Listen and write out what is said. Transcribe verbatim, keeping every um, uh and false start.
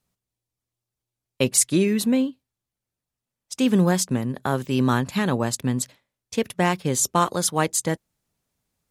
"Excuse me?" Stephen Westman of the Montana Westmans tipped back his spotless white Stetson